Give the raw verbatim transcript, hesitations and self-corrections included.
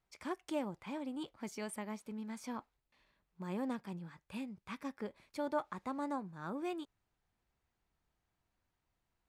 四角形を頼りに星を探してみましょう。真夜中には天高く、ちょうど頭の真上に。